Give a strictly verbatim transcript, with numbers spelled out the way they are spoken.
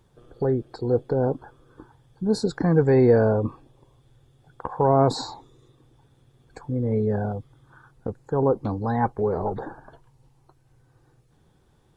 plate to lift up. So this is kind of a uh, cross between a, uh, a fillet and a lap weld.